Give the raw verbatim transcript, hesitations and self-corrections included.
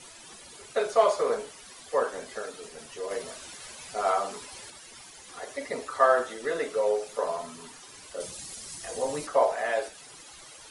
But it's also important in terms of enjoyment. Um, I think in cards you really go from a, what we call as